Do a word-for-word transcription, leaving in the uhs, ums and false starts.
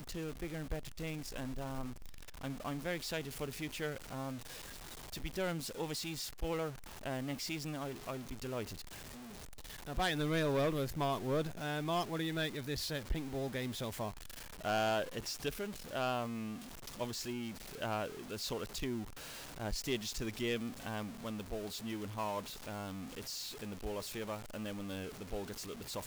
to bigger and better things, and um, I'm I'm very excited for the future. Um, to be Durham's overseas bowler uh, next season, I'll I'll be delighted. Now back in the real world with Mark Wood. Uh, Mark, what do you make of this uh, pink ball game so far? Uh, it's different. Um, obviously, uh, there's sort of two uh, stages to the game. Um, when the ball's new and hard, um, it's in the bowler's favour, and then when the, the ball gets a little bit softer,